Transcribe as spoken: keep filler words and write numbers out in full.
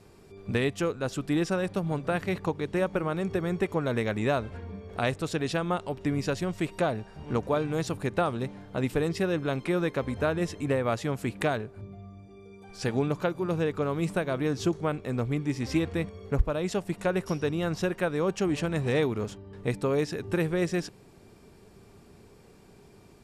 De hecho, la sutileza de estos montajes coquetea permanentemente con la legalidad. A esto se le llama optimización fiscal, lo cual no es objetable, a diferencia del blanqueo de capitales y la evasión fiscal. Según los cálculos del economista Gabriel Zucman en dos mil diecisiete, los paraísos fiscales contenían cerca de ocho billones de euros, esto es tres veces